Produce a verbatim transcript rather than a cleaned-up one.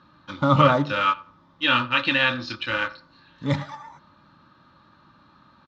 All but, right. Uh, you know, I can add and subtract. Yeah.